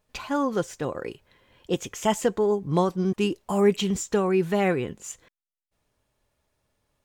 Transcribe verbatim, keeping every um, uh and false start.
tell the story. It's accessible, modern, the origin story variants.